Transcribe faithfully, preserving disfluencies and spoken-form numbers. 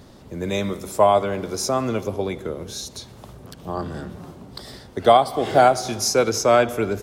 In the name of the Father, and of the Son, and of the Holy Ghost. Amen. The gospel passage set aside for the